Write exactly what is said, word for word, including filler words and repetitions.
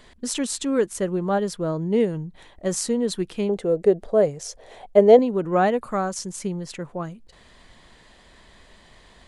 Mister Stewart said we might as well noon as soon as we came to a good place, and then he would ride across and see Mister White.